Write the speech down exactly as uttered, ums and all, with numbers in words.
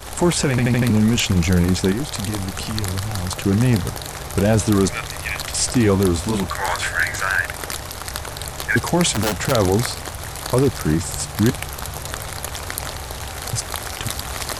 For setting their mission journeys, they used to give the key of the house to a neighbor, but as there was nothing yet to steal, there was little cause for anxiety. In the course of their travels, other priests